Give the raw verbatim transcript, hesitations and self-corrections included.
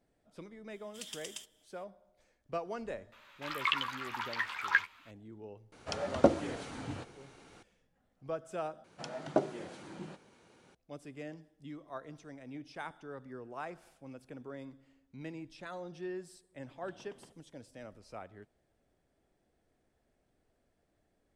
Some of you may go into the trade, so, but one day, one day some of you will be done with school, and you will love it. But uh, once again, you are entering a new chapter of your life, one that's going to bring many challenges and hardships. I'm just going to stand off the side here.